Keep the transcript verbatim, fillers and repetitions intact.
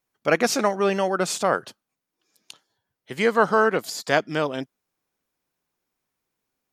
but I guess I don't really know where to start. Have you ever heard of step mill? In-